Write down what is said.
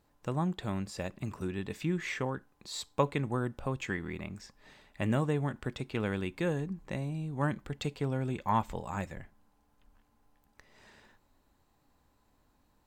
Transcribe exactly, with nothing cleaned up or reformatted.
The Lung Tone set included a few short, spoken-word poetry readings, and though they weren't particularly good, they weren't particularly awful either.